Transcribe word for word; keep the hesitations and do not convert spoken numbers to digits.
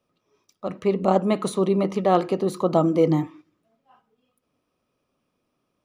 और फिर बाद में कसूरी मेथी डाल के तो इसको दम देना है।